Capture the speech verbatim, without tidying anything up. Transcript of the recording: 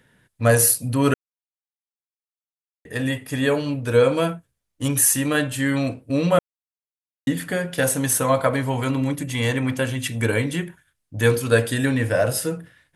Mas durante ele cria um drama em cima de um- uma específica, que essa missão acaba envolvendo muito dinheiro e muita gente grande dentro daquele universo.